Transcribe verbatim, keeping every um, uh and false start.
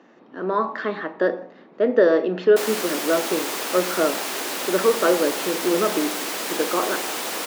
uh, more kind-hearted, then the impure prince will have loved him, loved her. So the whole story will change. It will not be to the god lah.